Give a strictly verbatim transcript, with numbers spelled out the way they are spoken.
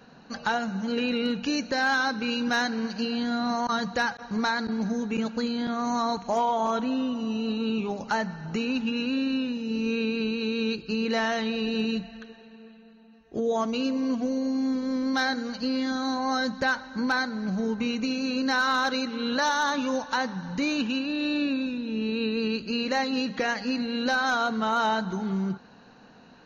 أهل الكتاب من إن تأمنه بقنطار يؤده إليك ومنهم من إن تأمنه بدينار لا يؤده إليك إلا ما دمت